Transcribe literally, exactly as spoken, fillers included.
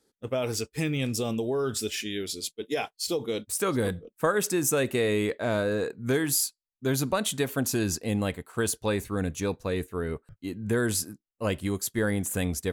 about his opinions on the words that she uses. But yeah, still good. Still good. Still good. First is like a, uh, there's, there's a bunch of differences in like a Chris playthrough and a Jill playthrough. There's like, you experience things differently.